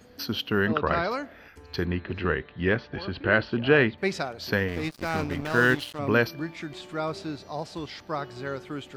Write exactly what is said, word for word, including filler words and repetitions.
Sister in Hello, Christ, Tyler? Tanika Drake. Yes, this is Pastor Jay saying, based on be encouraged, blessed. Richard Strauss's also Sprach Zarathustra.